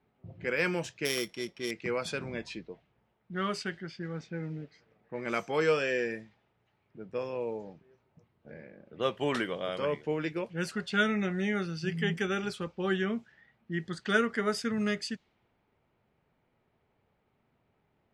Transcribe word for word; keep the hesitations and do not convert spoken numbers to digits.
creemos que, que, que, que va a ser un éxito. Yo sé que sí va a ser un éxito. Con el apoyo de, de todo... Eh, de todo el público. De todo el público. Ya escucharon, amigos, así que hay que darle su apoyo. Y pues claro que va a ser un éxito.